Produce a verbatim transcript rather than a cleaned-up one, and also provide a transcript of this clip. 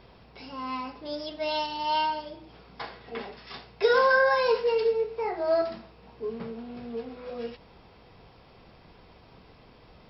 Pass me away. Let's go into the summer.